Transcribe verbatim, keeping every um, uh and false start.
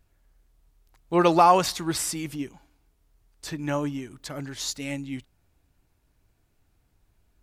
Lord, allow us to receive you, to know you, to understand you.